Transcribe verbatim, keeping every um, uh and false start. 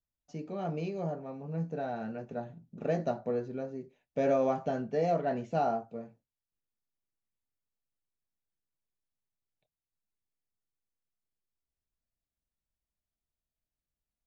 Sí, con amigos armamos nuestra, nuestras retas, por decirlo así, pero bastante organizadas, pues.